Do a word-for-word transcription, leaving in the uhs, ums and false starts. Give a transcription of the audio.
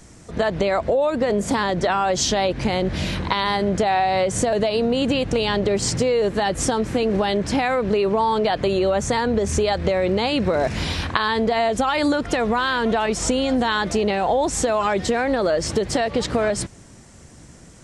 That their organs had uh, shaken, and uh, so they immediately understood that something went terribly wrong at the U S Embassy at their neighbor. And as I looked around, I seen that, you know, also our journalist, the Turkish correspondent,